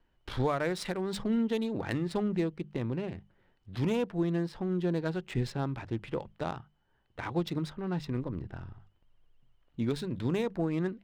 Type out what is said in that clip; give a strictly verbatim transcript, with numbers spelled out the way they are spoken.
부활하여 새로운 성전이 완성되었기 때문에 눈에 보이는 성전에 가서 죄사함 받을 필요 없다라고 지금 선언하시는 겁니다. 이것은 눈에 보이는